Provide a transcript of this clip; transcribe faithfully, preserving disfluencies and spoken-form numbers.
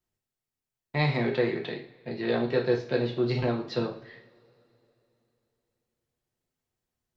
হ্যাঁ হ্যাঁ, ওইটাই ওইটাই। এই যে আমি তো এত স্প্যানিশ বুঝি না, বুঝছো।